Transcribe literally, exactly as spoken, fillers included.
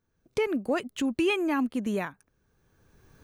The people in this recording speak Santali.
ᱢᱤᱫᱴᱟᱝ ᱜᱚᱡ ᱪᱩᱴᱭᱟᱹᱧ ᱧᱟᱢ ᱠᱮᱫᱮᱭᱟ ᱾